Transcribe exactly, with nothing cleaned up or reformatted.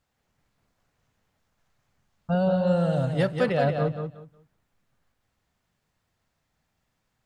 ああ、やっぱりあの、